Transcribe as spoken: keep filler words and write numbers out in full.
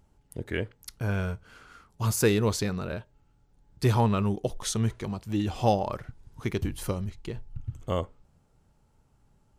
Okej. Okay. Eh, och han säger då senare, det handlar nog också mycket om att vi har skickat ut för mycket. Ja.